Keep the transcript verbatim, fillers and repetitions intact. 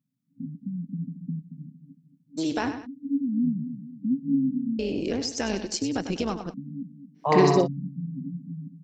취미반? 이 헬스장에도 취미반 되게 많거든요. 아. 그래서